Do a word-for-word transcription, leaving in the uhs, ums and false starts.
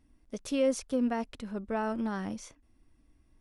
The tears came back to her brown eyes.